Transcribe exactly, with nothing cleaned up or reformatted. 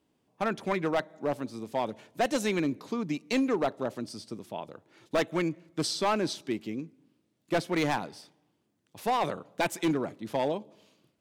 one hundred twenty direct references to the Father. That doesn't even include the indirect references to the Father. Like when the Son is speaking, guess what he has? A Father. That's indirect. You follow?